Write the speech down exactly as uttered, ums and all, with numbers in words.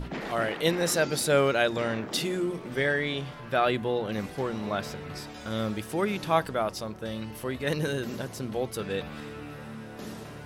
Alright, in this episode, I learned two very valuable and important lessons. Um, before you talk about something, before you get into the nuts and bolts of it,